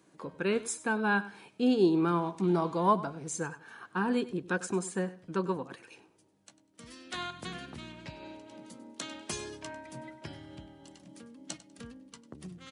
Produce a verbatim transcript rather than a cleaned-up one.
predstava i imao mnogo obaveza, ali ipak smo se dogovorili.